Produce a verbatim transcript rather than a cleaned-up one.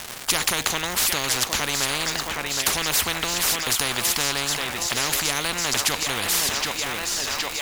Jack O'Connell stars as Paddy Mayne, Connor Swindles as David Sterling, and Alfie Allen as Jock Lewis.